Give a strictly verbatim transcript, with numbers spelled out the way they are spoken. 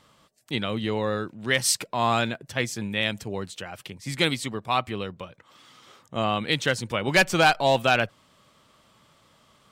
you know, your risk on Tyson Nam towards DraftKings. He's going to be super popular, but um, interesting play. We'll get to that, all of that at